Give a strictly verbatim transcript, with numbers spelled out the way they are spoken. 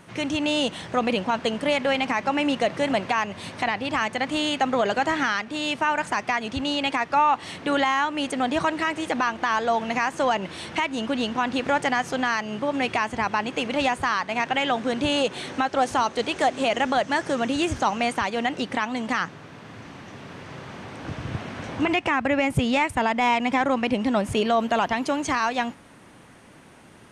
ขึ้นที่นี่รวมไปถึงความตึงเครียดด้วยนะคะก็ไม่มีเกิดขึ้นเหมือนกันขณะที่ทางเจ้าหน้าที่ตำรวจแล้วก็ทหารที่เฝ้ารักษาการอยู่ที่นี่นะคะก็ดูแล้วมีจำนวนที่ค่อนข้างที่จะบางตาลงนะคะส่วนแพทย์หญิงคุณหญิงพรทิพย์โรจนสุนันท์ผู้อำนวยการสถาบันนิติวิทยาศาสตร์นะคะก็ได้ลงพื้นที่มาตรวจสอบจุดที่เกิดเหตุระเบิดเมื่อคืนวันที่ยี่สิบสองเมษายนนั้นอีกครั้งหนึ่งค่ะบรรยากาศบริเวณสี่แยกสารแดงนะคะรวมไปถึงถนนสีลมตลอดทั้งช่วงเช้ายัง